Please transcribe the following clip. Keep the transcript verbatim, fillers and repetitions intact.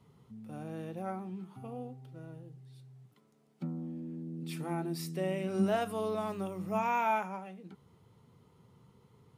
But I'm hopeless, trying to stay level on the ride.